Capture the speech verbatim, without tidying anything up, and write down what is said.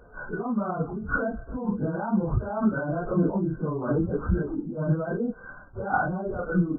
რომ გითხრათ თუ რა მოხდა რატომ იყო ის სოვა ეს ექვსმეტი იანვარი და რა ეტაპები